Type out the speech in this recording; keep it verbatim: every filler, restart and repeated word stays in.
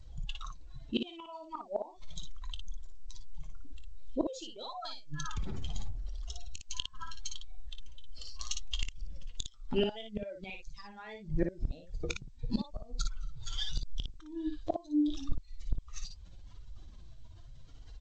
You didn't know that was my wall? What is she doing? I'm not a nerd next time. I'm not a nerd next time.